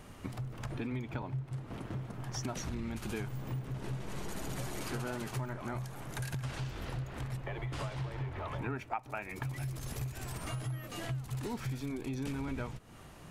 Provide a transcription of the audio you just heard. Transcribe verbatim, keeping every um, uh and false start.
Didn't mean to kill him. It's not something I meant to do. It's over there in the corner. No. Enemy spy plane incoming. Enemy spy plane incoming. Oof, he's in he's in the window.